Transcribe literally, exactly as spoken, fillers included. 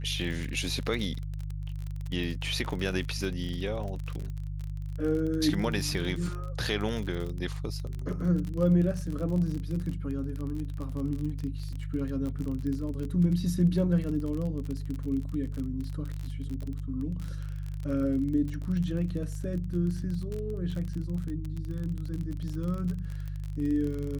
J'ai, je sais pas, il, il, tu sais combien d'épisodes il y a en tout? euh, Parce que moi, les séries a... très longues, des fois, ça... Ouais, mais là, c'est vraiment des épisodes que tu peux regarder vingt minutes par vingt minutes et que tu peux les regarder un peu dans le désordre et tout, même si c'est bien de les regarder dans l'ordre, parce que pour le coup, il y a quand même une histoire qui suit son cours tout le long. Euh, mais du coup, je dirais qu'il y a sept euh, saisons, et chaque saison fait une dizaine, douzaine d'épisodes. Et, euh,